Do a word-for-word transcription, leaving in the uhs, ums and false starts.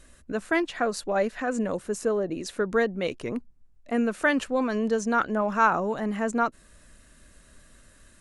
The French housewife has no facilities for bread making, and the French woman does not know how and has not